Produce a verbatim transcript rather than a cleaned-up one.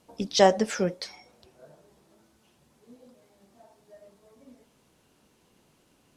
ایجاد the fruit.